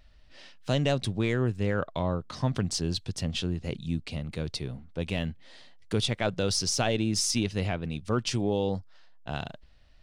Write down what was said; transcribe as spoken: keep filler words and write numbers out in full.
Find out where there are conferences potentially that you can go to. But again, go check out those societies, see if they have any virtual uh